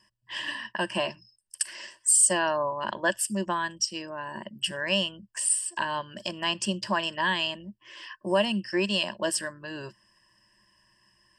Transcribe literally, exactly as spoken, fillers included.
Okay, so uh, let's move on to uh, drinks. Um, in nineteen twenty-nine, what ingredient was removed?